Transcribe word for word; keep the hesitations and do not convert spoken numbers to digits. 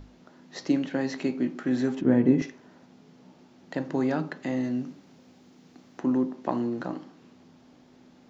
steamed rice cake with preserved radish, Tempoyak and Pulut Panggang.